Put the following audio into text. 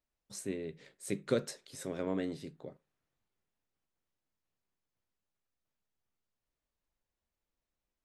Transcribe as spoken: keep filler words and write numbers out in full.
ces, ces côtes qui sont vraiment magnifiques, quoi.